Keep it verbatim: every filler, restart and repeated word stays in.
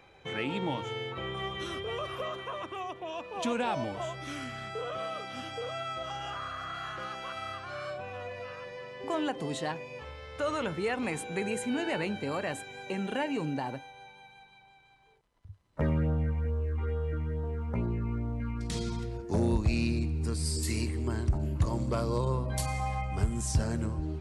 Reímos. Lloramos. Con la tuya. Todos los viernes de diecinueve a veinte horas en Radio UNDAD. Huguito, Sigma, con Vago, Manzano,